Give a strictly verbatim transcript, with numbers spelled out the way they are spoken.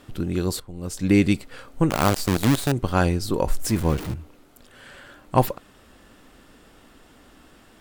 und ihres Hungers ledig und aßen süßen Brei, so oft sie wollten. Auf